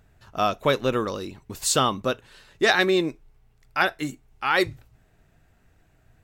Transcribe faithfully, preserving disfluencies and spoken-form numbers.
uh, quite literally with some. But yeah, I mean, I I